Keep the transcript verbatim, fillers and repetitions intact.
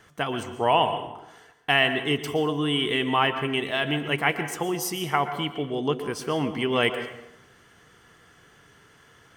that was wrong. And it totally, in my opinion, I mean, like, I can totally see how people will look at this film and be like,